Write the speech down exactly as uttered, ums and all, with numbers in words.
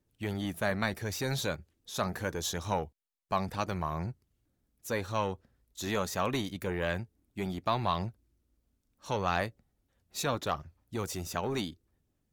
愿意在麦克先生上课的时候帮他的忙。最后只有小李一个人愿意帮忙。后来校长又请小李